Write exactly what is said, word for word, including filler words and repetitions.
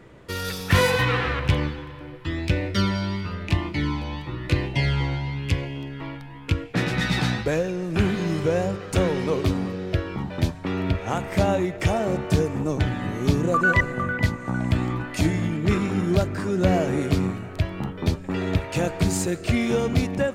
ベルベットの赤いカーテンの裏で君は暗い客席を見て